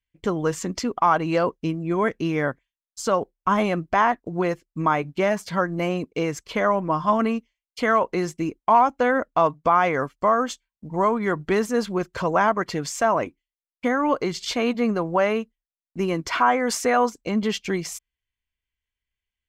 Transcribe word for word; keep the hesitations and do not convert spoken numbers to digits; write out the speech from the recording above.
to listen to audio in your ear. So I am back with my guest. Her name is Carol Mahoney. Carol is the author of Buyer First, Grow Your Business with Collaborative Selling. Carol is changing the way the entire sales industry